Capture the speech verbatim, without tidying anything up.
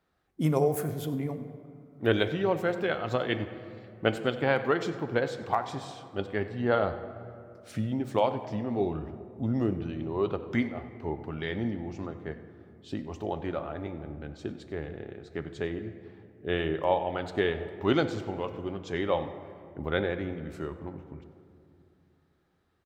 i en overførselsunion. Ja, lad os lige holde fast der. Altså, en, man, man skal have Brexit på plads i praksis. Man skal have de her fine, flotte klimamål udmøntet i noget, der binder på, på landeniveau, så man kan se, hvor stor en del af regningen man, man selv skal, skal betale. Øh, og, og man skal på et eller andet tidspunkt også begynde at tale om, hvordan er det egentlig, vi fører økonomisk politik.